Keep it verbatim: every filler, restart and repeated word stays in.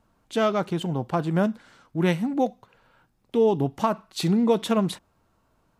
숫자가 계속 높아지면 우리의 행복도 높아지는 것처럼